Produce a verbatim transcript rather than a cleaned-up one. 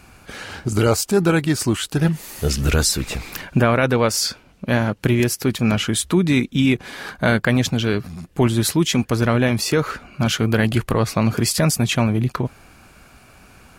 Здравствуйте, дорогие слушатели. Здравствуйте. Да, рады вас приветствовать в нашей студии. И, конечно же, пользуясь случаем, поздравляем всех наших дорогих православных христиан с началом Великого